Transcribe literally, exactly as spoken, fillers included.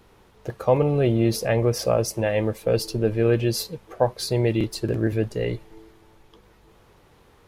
The commonly used anglicized name refers to the village's proximity to the River Dee.